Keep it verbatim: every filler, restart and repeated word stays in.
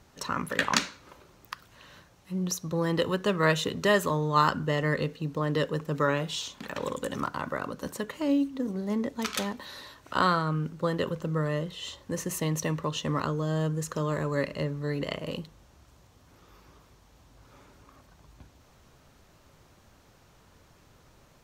time for y'all. And just blend it with the brush. It does a lot better if you blend it with the brush. Got a little bit in my eyebrow, but that's okay. Just blend it like that. Um, blend it with the brush. This is Sandstone Pearl Shimmer. I love this color. I wear it every day.